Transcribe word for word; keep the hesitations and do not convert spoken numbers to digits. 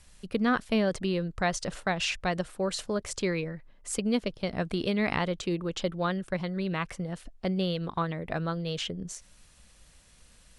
He could not fail to be impressed afresh by the forceful exterior, significant of the inner attitude which had won for Henry Maxineff a name honored among nations.